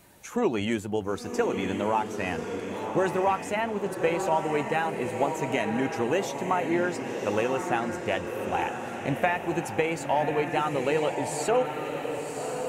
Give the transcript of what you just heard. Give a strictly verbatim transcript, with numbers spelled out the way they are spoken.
truly usable versatility than the Roxanne. Whereas the Roxanne with its bass all the way down is once again neutral-ish to my ears, the Layla sounds dead flat. In fact, with its bass all the way down, the Layla is so